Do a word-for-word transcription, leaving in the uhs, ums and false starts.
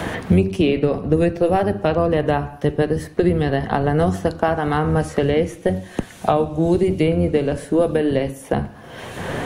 Mi chiedo dove trovare parole adatte per esprimere alla nostra cara Mamma Celeste auguri degni della sua bellezza.